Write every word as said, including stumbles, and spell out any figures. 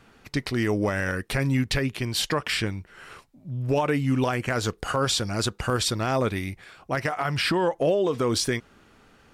practically aware? Can you take instruction? What are you like as a person, as a personality? Like, I'm sure all of those things